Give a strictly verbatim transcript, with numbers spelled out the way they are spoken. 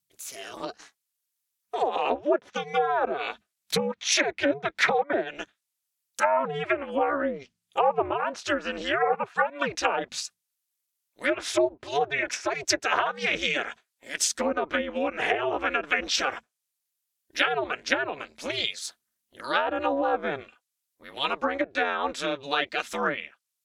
two. Oh, what's the matter? Too chicken to come in. Don't even worry. All the monsters in here are the friendly types. We're so bloody excited to have you here. It's gonna be one hell of an adventure. Gentlemen, gentlemen, please. You're at an eleven. We want to bring it down to like a three.